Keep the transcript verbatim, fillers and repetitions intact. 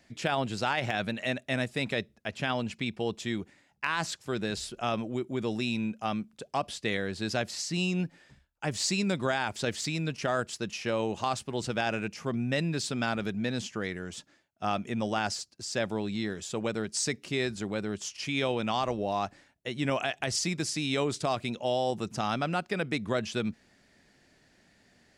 challenges I have, and and, and I think I, I challenge people to ask for this um, with, with a lean um, to upstairs, is I've seen I've seen the graphs, I've seen the charts that show hospitals have added a tremendous amount of administrators um, in the last several years. So whether it's Sick Kids or whether it's CHEO in Ottawa, you know, I, I see the C E Os talking all the time. I'm not going to begrudge them